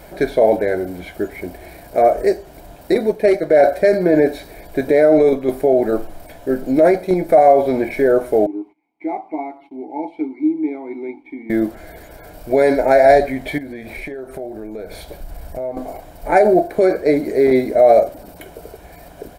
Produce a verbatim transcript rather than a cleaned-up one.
Put this all down in the description. Uh, it, it will take about ten minutes to download the folder. There's nineteen files in the share folder. Dropbox will also email a link to you when I add you to the share folder list. Um, I will put a, a uh,